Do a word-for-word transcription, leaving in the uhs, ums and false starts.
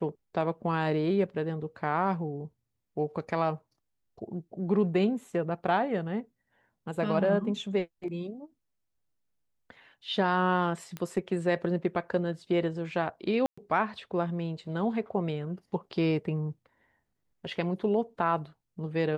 eu tava com a areia para dentro do carro, ou com aquela cu- grudência da praia, né? Mas agora tem Aham. chuveirinho. Já, se você quiser, por exemplo, ir para Canasvieiras, eu já, eu particularmente não recomendo, porque tem, acho que é muito lotado no verão.